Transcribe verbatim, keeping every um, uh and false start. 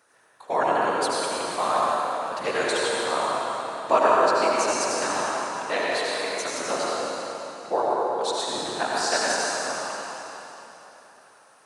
Corn and oats were twenty-five, potatoes twenty-five, butter was eight cents a pound, eggs were eight cents a dozen, pork was two and a half cents.